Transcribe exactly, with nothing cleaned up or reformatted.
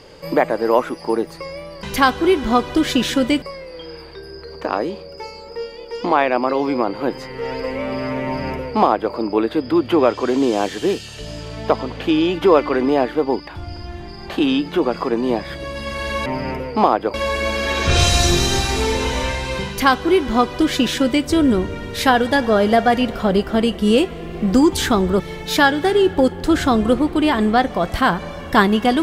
বেটাদের অসুখ করেছে। ঠাকুরের ভক্ত শিষ্যদের তাই মায়ের আমার অভিমান হয়েছে। মা যখন বলেছে দুধ জোগাড় করে নিয়ে আসবে, তখন ঠিক জোগাড় করে নিয়ে আসবে বউটা, ঠিক জোগাড় করে নিয়ে আসবে। মা যখন ঠাকুরের ভক্ত শিষ্যদের জন্য সারদা গয়লাবাড়ির ঘরে ঘরে গিয়ে দুধ সংগ্রহ, সারদার এই পথ্য সংগ্রহ করে আনবার কথা কানে গেল